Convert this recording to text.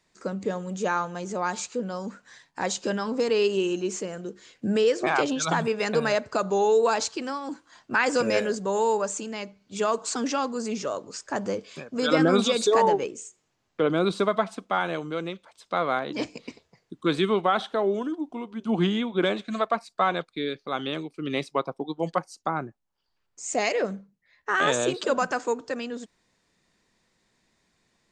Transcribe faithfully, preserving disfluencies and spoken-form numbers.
campeão mundial, mas eu acho que eu não acho que eu não verei ele sendo, mesmo é, que a gente está vivendo é. uma época boa, acho que não, mais ou é. menos boa, assim, né? Jogos são jogos e jogos, cada é, vivendo um dia de seu, cada vez. Pelo menos o seu vai participar, né? O meu nem participar vai. Né? Inclusive o Vasco é o único clube do Rio Grande que não vai participar, né? Porque Flamengo, Fluminense e Botafogo vão participar, né? Sério? Ah, é, sim, porque o Botafogo também nos